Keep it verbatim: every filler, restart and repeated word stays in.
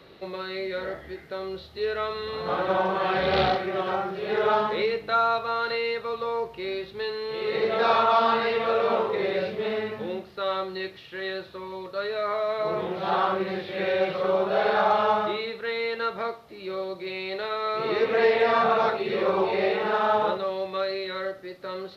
मय्यर्पितं स्थिरं एतावानेव लोकेऽस्मिन् पुंसां निःश्रेयसोदयः तीव्रेण भक्तियोगेन मनोमय्यर्पितं